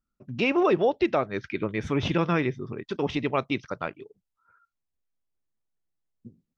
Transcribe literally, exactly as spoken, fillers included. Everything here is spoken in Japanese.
ゲームボーイ持ってたんですけどね、それ知らないです。それ。ちょっと教えてもらっていいですか、内容。